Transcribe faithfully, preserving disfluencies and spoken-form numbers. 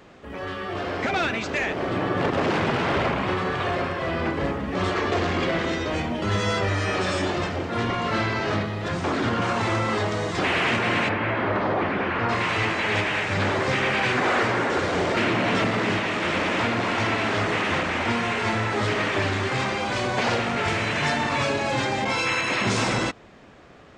Come on, he's dead.